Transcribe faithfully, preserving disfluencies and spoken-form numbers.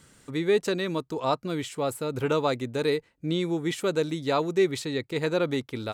ವಿವೇಚನೆ ಮತ್ತು ಆತ್ಮವಿಶ್ವಾಸ ದೃಢವಾಗಿದ್ದರೆ ನೀವು ವಿಶ್ವದಲ್ಲಿ ಯಾವುದೇ ವಿಷಯಕ್ಕೆ ಹೆದರಬೇಕಿಲ್ಲ.